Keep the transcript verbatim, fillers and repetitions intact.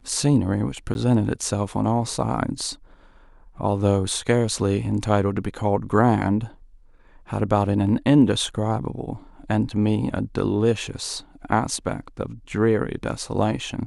scenery which presented itself on all sides, although scarcely entitled to be called grand, had about it an indescribable, and to me a delicious, aspect of dreary desolation.